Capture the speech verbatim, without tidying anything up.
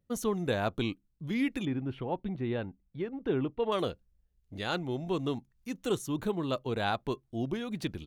ആമസോണിന്റെ ആപ്പിൽ വീട്ടിൽ ഇരുന്ന് ഷോപ്പിംഗ് ചെയ്യാൻ എന്ത് എളുപ്പമാണ്. ഞാൻ മുമ്പൊന്നും ഇത്ര സുഖമുള്ള ഒരു ആപ്പ് ഉപയോഗിച്ചിട്ടില്ല.